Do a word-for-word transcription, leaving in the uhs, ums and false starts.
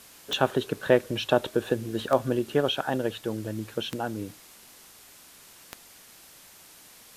wirtschaftlich geprägten Stadt befinden sich auch militärische Einrichtungen der nigrischen Armee.